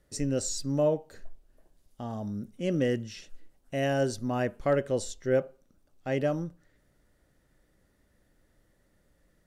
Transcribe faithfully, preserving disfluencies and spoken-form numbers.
using the smoke um, image as my particle strip item.